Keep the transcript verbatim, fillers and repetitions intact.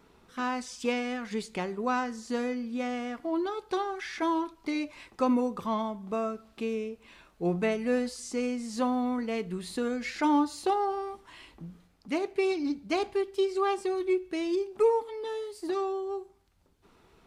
Rassière jusqu'à l'Oiselière, on entend chanter comme au grand bosquet, aux belles saisons, les douces chansons des, des petits oiseaux du pays de Bournezeau.